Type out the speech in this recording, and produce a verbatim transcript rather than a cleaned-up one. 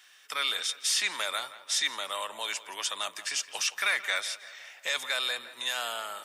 Τρελές. Σήμερα, σήμερα ο αρμόδιος υπουργός ανάπτυξης, ο Σκρέκας, έβγαλε μια